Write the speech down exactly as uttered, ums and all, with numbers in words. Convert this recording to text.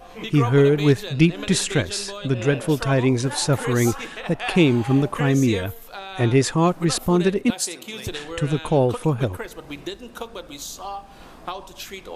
He heard with deep distress the dreadful tidings of suffering that came from the Crimea, and his heart responded instantly to the call for help.